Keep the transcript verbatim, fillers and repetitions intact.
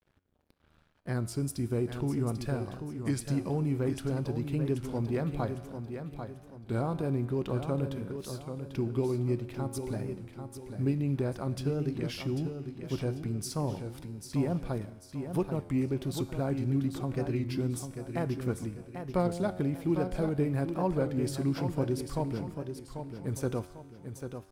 And since the way to Yuan Ter is the only way to enter the kingdom from the Empire, there aren't any good alternatives to going near the Cat's Plane, meaning that until the issue would have been solved, the Empire would not be able to supply the newly conquered regions adequately. But luckily, Fluid Paradine had already a solution for this problem. Instead of